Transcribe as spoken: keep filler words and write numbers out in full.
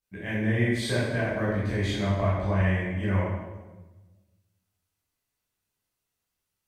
And they've set that reputation up by playing, you know,